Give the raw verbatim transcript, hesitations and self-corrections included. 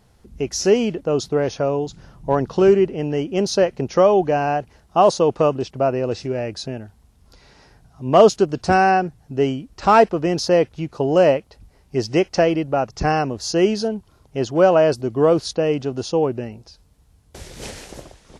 exceed those thresholds are included in the insect control guide, also published by the L S U Ag Center. Most of the time, the type of insect you collect is dictated by the time of season as well as the growth stage of the soybeans.